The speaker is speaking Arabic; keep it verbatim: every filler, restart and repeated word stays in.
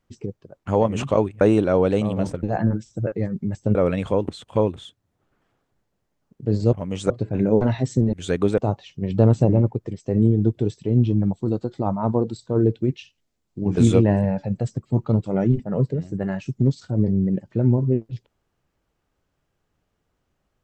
سكريبت بقى، هو مش فاهمني؟ قوي زي الاولاني اه مثلا. لا انا مست... يعني ما استمتعت. الاولاني خالص خالص. هو مش زي بالظبط، فاللي هو انا حاسس ان مش زي الجزء. بتاعتش مش ده مثلا اللي انا كنت مستنيه من دكتور سترينج، ان المفروض هتطلع معاه برضه سكارلت ويتش وفي بالظبط. فانتاستيك فور كانوا طالعين، فانا قلت بس مم. ده انا هشوف نسخه من من افلام مارفل